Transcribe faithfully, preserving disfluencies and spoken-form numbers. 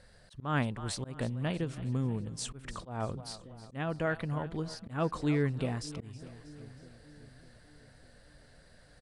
His mind was like a night of moon and swift clouds, now dark and hopeless, now clear and ghastly.